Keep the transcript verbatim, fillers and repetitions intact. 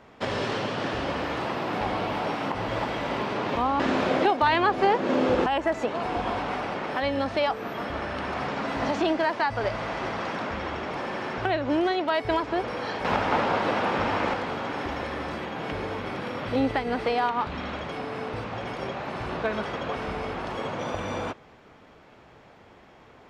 あー、今日映えます？映え写真あれに載せよう。写真ください後で。これほんまに映えてます？インスタに載せよう。わかります？